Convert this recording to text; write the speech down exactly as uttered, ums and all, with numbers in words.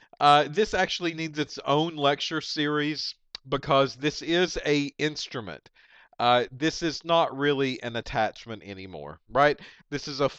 Uh, this actually needs its own lecture series because this is a instrument. Uh, this is not really an attachment anymore, right? This is a